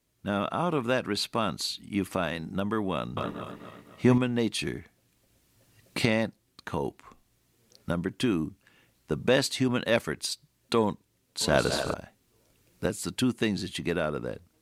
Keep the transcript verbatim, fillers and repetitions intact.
Now, out of that response, you find, number one, human nature can't cope. Number two, the best human efforts don't satisfy. That's the two things that you get out of that.